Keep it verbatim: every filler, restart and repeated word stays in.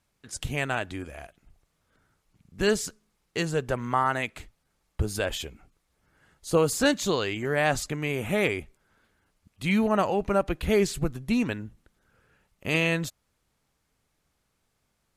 cannot do that. This is a demonic possession. So essentially, you're asking me, hey, do you want to open up a case with the demon and